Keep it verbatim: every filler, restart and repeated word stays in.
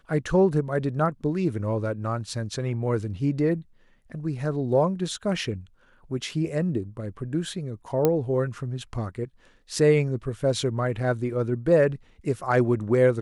I told him I did not believe in all that nonsense any more than he did, and we had a long discussion, which he ended by producing a coral horn from his pocket, saying the professor might have the other bed if I would wear the